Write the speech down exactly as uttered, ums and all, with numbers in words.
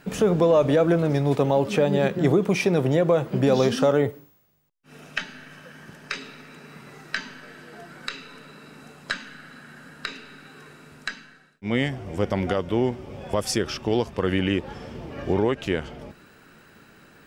В Пших была объявлена минута молчания и выпущены в небо белые шары. Мы в этом году во всех школах провели уроки